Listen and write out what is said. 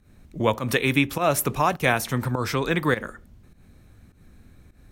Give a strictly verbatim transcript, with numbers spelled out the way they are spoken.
Welcome to A V Plus, the podcast from Commercial Integrator.